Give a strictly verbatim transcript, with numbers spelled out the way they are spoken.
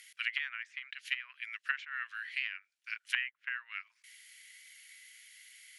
But again, I seem to feel in the pressure of her hand that vague farewell.